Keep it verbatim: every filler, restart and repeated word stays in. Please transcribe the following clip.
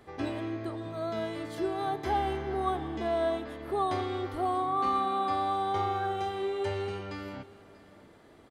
Nguyện tụng ngợi Chúa Thánh muôn đời không thôi.